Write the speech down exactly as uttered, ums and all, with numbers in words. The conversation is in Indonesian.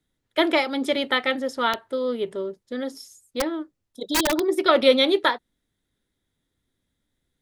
Kan kayak menceritakan sesuatu gitu. Terus ya, jadi aku mesti kalau dia nyanyi tak